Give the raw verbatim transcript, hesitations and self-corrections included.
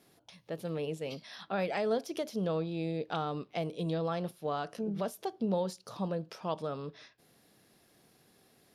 That's amazing. All right, I love to get to know you um, and in your line of work. What's the most common problem